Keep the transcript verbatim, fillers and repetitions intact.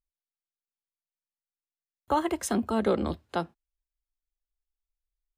Kahdeksan kadonnutta.